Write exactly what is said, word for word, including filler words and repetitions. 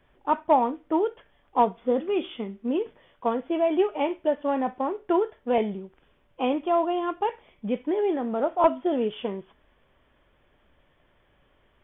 upon tooth observation means कौन सी value n plus one upon tooth value. n क्या होगा यहाँ पर, जितने भी नंबर ऑफ ऑब्जर्वेशंस।